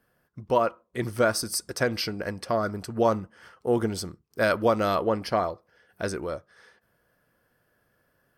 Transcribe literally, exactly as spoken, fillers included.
but invests its attention and time into one organism, uh, one uh, one child, as it were.